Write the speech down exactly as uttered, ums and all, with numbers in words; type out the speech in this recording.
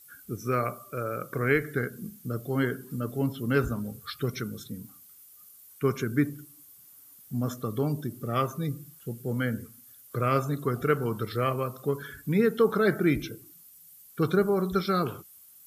za e, projekte na koje na koncu ne znamo što ćemo s njima. To će biti mastodonti prazni, po meni, prazni koje treba održavati. Koje... Nije to kraj priče, to treba održavati.